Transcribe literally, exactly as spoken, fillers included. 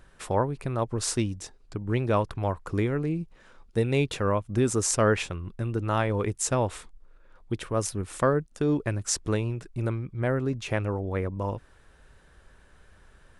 For we can now proceed to bring out more clearly the nature of this assertion and denial itself, which was referred to and explained in a merely general way above.